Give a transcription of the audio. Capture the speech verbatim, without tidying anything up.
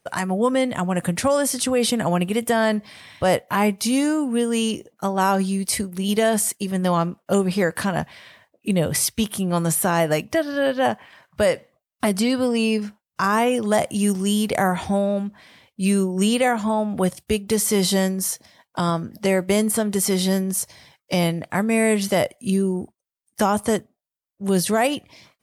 I'm a woman. I want to control the situation. I want to get it done. But I do really allow you to lead us, even though I'm over here kind of, you know, speaking on the side, like da, da, da, da. But I do believe I let you lead our home. You lead our home with big decisions. Um, there have been some decisions in our marriage that you thought that was right.